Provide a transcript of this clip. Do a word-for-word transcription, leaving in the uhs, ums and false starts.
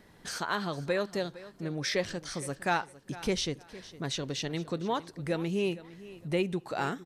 מחאה הרבה יותר ממושכת, חזקה, עיקשת, מאשר בשנים קודמות, גם היא די דוקאה.